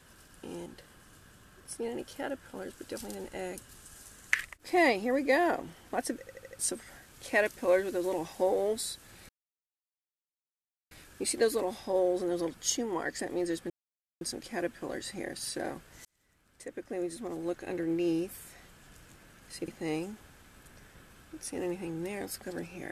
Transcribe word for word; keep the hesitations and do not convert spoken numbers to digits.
And it's not any caterpillars, but definitely an egg. Okay, here we go. Lots of, of caterpillars with those little holes. You see those little holes and those little chew marks. That means there's been some caterpillars here. So typically we just want to look underneath. See anything? Not seeing anything there. Let's look over here.